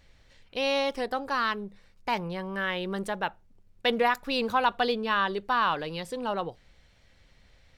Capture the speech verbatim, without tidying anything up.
เอ๊ะเธอต้องการแต่งยังไงมันจะแบบเป็น drag queen เข้ารับปริญญาหรือเปล่าอะไรเงี้ยซึ่งเราเราบอก